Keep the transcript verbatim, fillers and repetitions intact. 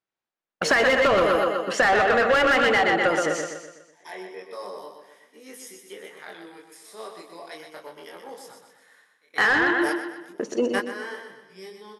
O sea, hay de todo. O sea, lo que me puedo imaginar entonces. Hay de todo. Y si quieres algo exótico, hay esta comida rusa. Ah, está lleno